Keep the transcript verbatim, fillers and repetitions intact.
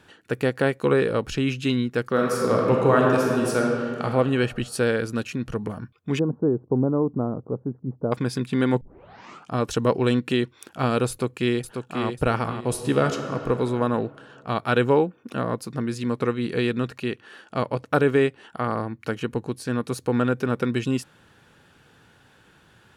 tak jakékoliv přejíždění, takhle blokování té stanice a hlavně ve špičce je značný problém. Můžeme si vzpomenout na klasický stav, myslím tím mimo a třeba u linky a Roztoky, a Praha Hostivař a provozovanou a Arrivou, a co tam jezdí motorové jednotky a od Arrivy, a takže pokud si na to vzpomenete na ten běžný